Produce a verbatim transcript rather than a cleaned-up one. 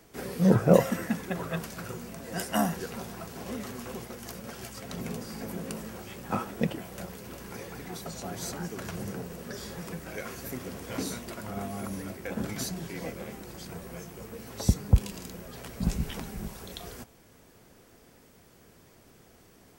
Oh, hell. Ah, thank you.